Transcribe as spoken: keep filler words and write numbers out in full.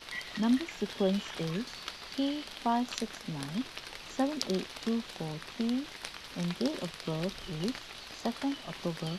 Number sequence is T five six nine seven eight two four T and date of birth is second October